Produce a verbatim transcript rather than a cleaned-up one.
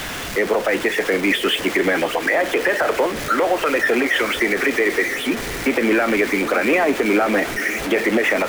ευρωπαϊκές επενδύσεις στο συγκεκριμένο τομέα. Και τέταρτον, λόγω των εξελίξεων στην ευρύτερη περιοχή, είτε μιλάμε για την Ουκρανία, είτε μιλάμε για τη Μέση Ανατολή.